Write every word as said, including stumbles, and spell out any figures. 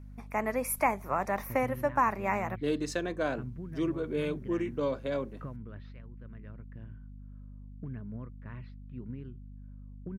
gan yr Eisteddfod ar ffurf y bariau ar y... Leydi Sénégal, julɓe ɓe ɓuri ɗo hewde.